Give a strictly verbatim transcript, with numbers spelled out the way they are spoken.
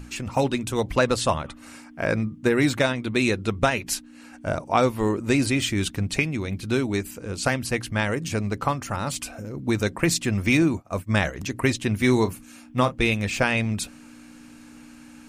holding to a plebiscite. And there is going to be a debate uh, over these issues continuing to do with uh, same-sex marriage and the contrast uh, with a Christian view of marriage, a Christian view of not being ashamed